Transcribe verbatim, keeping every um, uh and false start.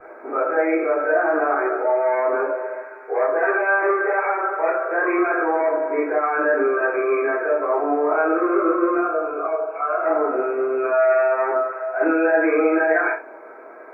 فكيف كان عقاب وكذلك حقت كلمة ربك على الذين كفروا أنهم أصحاب النار الذين يحبون